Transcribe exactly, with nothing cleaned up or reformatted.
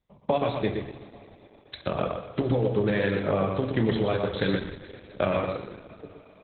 pahasti tuhoutuneen tutkimuslaitoksen